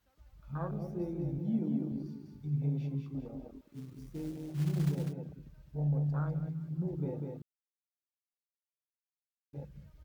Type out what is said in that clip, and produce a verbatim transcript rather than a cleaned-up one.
How to say news in Haitian Creole? You will say nouvelle. One more time, nouvelle.